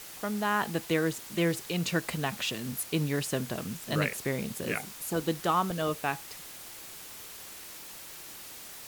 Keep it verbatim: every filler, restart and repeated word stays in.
from that, that there's there's interconnections in your symptoms and right. experiences. Yeah. So the domino effect